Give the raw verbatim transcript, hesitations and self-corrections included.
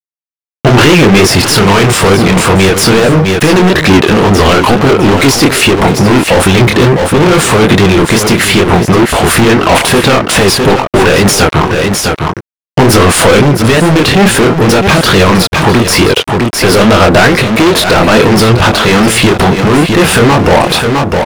Um regelmäßig zu neuen Folgen informiert zu werden, werde Mitglied in unserer Gruppe Logistik vier Punkt null auf LinkedIn oder folge den Logistik vier Punkt null Profilen auf Twitter, Facebook oder Instagram. Unsere Folgen werden mit Hilfe unserer Patreons produziert. Besonderer Dank gilt dabei unserem Patreon vier Punkt null der Firma Bord.